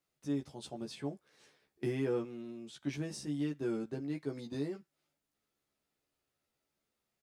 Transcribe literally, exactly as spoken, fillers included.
des transformations. Et euh, ce que je vais essayer d'amener comme idée,